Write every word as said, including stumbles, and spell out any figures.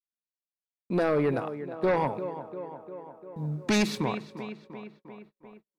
No, you're not. Go home. Be smart.